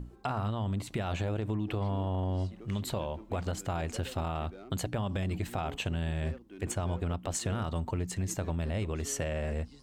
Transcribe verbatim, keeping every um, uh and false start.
Ah no, mi dispiace, avrei voluto, non so, guarda Styles e fa, non sappiamo bene di che farcene, pensavamo che un appassionato, un collezionista come lei volesse